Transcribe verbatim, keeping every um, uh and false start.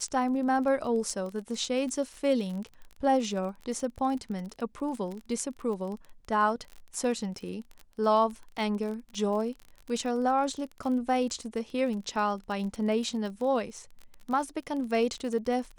Next time, remember also that the shades of feeling, pleasure, disappointment, approval, disapproval, doubt, certainty, love, anger, joy, which are largely conveyed to the hearing child by intonation of voice, must be conveyed to the deaf